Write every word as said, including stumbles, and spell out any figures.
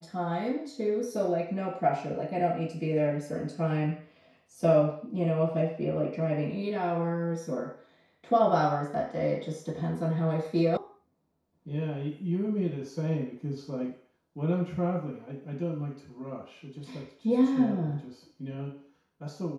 time too, so, like, no pressure, like, I don't need to be there at a certain time. So, you know, if I feel like driving eight hours or twelve hours that day, it just depends on how I feel. Yeah, y- you and me are the same because, like, when I'm traveling, I, I don't like to rush. I just like to just chill and Yeah. just, you know, that's the